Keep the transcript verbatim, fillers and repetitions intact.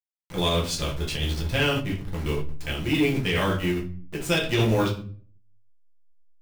a lot of stuff that changes in town. People come to a town meeting, they argue. It's that Gilmore's